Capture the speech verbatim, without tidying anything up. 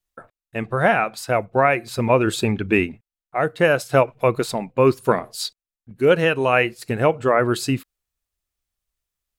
and perhaps how bright some others seem to be. Our tests help focus on both fronts. Good headlights can help drivers see